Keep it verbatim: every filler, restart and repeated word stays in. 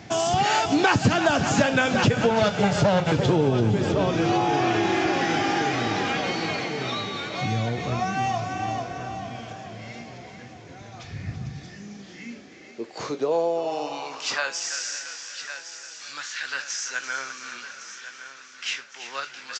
مثلت زنم که بود مثال تو. کدام کس مثلت زنم که بود